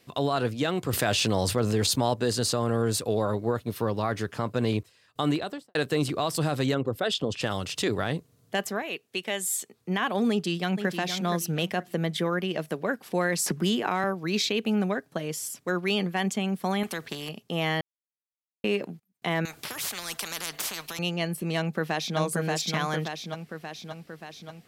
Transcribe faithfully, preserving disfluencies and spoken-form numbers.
a lot of young professionals, whether they're small business owners or working for a larger company. On the other side of things, you also have a young professionals challenge too, right? That's right, because not only do young professionals make up the majority of the workforce, we are reshaping the workplace. We're reinventing philanthropy, and I am personally committed to bringing in some young professionals in this challenge. Professional, professional, professional.